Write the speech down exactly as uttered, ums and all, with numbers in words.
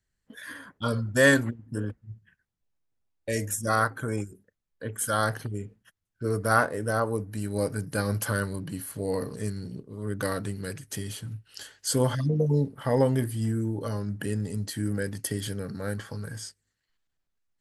And then we can exactly, exactly. So that that would be what the downtime would be for in regarding meditation. So how long how long have you um been into meditation and mindfulness?